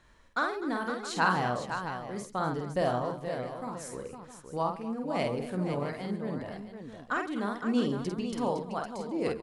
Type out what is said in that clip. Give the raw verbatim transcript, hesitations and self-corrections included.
"I'm not a child," responded Belle very crossly, walking away from Nora and Brenda. "I do not need to be told what to do."